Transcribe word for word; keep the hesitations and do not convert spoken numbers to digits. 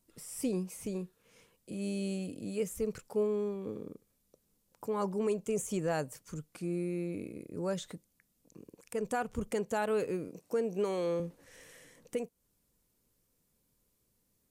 sim, sim. E, e é sempre com, com alguma intensidade, porque eu acho que cantar por cantar, quando não tem